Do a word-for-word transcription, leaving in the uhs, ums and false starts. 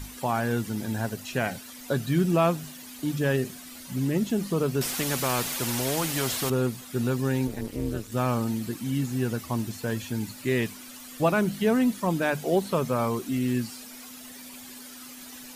fires and, and have a chat. I do love, E J, you mentioned sort of this thing about the more you're sort of delivering and in the zone, the easier the conversations get. What I'm hearing from that also, though, is